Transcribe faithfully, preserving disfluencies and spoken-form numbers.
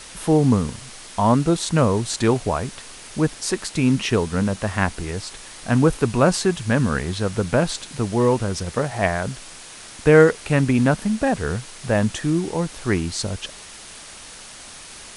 Full moon. On the snow still white, with sixteen children at the happiest, and with the blessed memories of the best the world has ever had, there can be nothing better than two or three such